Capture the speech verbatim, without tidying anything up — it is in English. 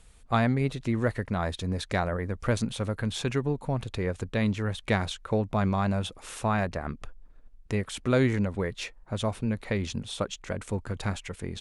I immediately recognized in this gallery the presence of a considerable quantity of the dangerous gas called by miners fire damp, the explosion of which has often occasioned such dreadful catastrophes.